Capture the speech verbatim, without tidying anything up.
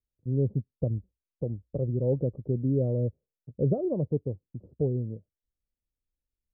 nie si tam v tom prvý rok, ako keby, ale zaujíma ma toto spojenie.